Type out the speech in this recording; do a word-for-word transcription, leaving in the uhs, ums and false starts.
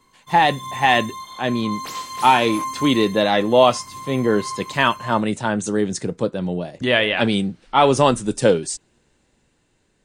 Had, had, I mean, I tweeted that I lost fingers to count how many times the Ravens could have put them away. Yeah, yeah. I mean, I was on to the toes.